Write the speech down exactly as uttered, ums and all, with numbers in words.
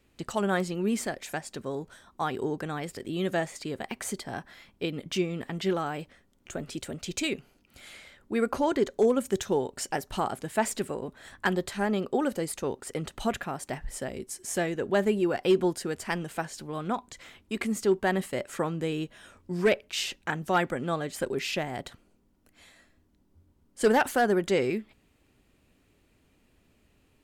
Decolonising Research Festival I organised at the University of Exeter in June and July twenty twenty-two. We recorded all of the talks as part of the festival and are turning all of those talks into podcast episodes so that whether you were able to attend the festival or not, you can still benefit from the rich and vibrant knowledge that was shared. So without further ado,